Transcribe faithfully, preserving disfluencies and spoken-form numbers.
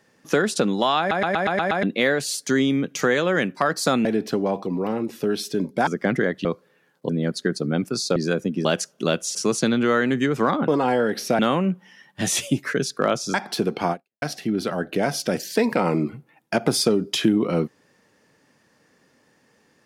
Thurston live, an Airstream trailer in parts on. Excited to welcome Ron Thurston back to the country, actually, in the outskirts of Memphis. So he's, I think he's let's let's listen into our interview with Ron. And I are excited, known as he crisscrosses back to the podcast. He was our guest, I think, on episode two of.